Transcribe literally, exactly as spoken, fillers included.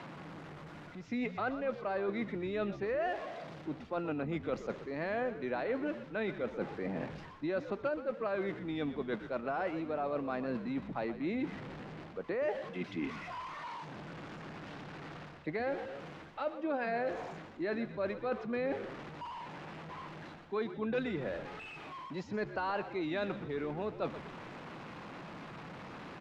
किसी अन्य प्रायोगिक नियम से उत्पन्न नहीं कर सकते हैं, डिराइव नहीं कर सकते हैं। यह स्वतंत्र प्रायोगिक नियम को व्यक्त कर रहा है। ई बराबर माइनस डी फाइव बी बटे डी टी। ठीक है। अब जो है यदि परिपथ में कोई कुंडली है जिसमें तार के यन फेरे हों तब